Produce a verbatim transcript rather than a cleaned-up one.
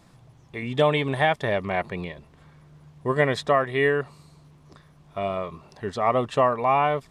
you don't even have to have mapping in. We're going to start here. Um, here's AutoChart Live.